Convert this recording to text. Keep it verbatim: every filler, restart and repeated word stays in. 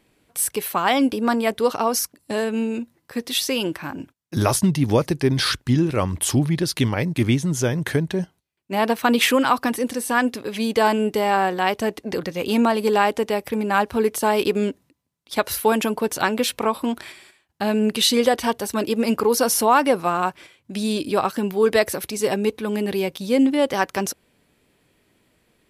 gefallen, die man ja durchaus ähm, kritisch sehen kann. Lassen die Worte denn Spielraum zu, wie das gemeint gewesen sein könnte? Ja, da fand ich schon auch ganz interessant, wie dann der Leiter oder der ehemalige Leiter der Kriminalpolizei eben, ich habe es vorhin schon kurz angesprochen, ähm, geschildert hat, dass man eben in großer Sorge war, wie Joachim Wohlbergs auf diese Ermittlungen reagieren wird. Er hat ganz